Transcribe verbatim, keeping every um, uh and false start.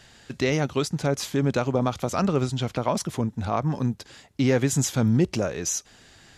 der ja größtenteils Filme darüber macht, was andere Wissenschaftler herausgefunden haben und eher Wissensvermittler ist.